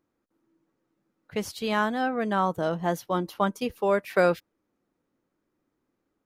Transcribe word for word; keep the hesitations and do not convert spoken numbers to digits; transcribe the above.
Cristiano Ronaldo has won twenty-four trophies.